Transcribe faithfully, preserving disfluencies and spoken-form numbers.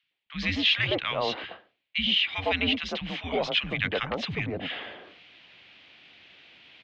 Du siehst schlecht aus. Ich hoffe nicht, dass du vorhast, schon wieder krank zu werden.